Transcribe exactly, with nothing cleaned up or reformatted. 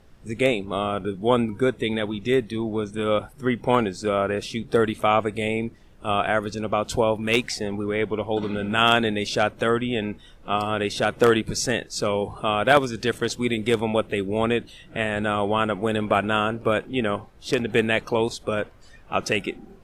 the game. Uh, the one good thing that we did do was the three-pointers. Uh, they shoot thirty-five a game, uh, averaging about twelve makes, and we were able to hold them to nine, and they shot thirty, and uh, they shot thirty percent. So uh, that was the difference. We didn't give them what they wanted and uh, wound up winning by nine. But, you know, shouldn't have been that close, but I'll take it.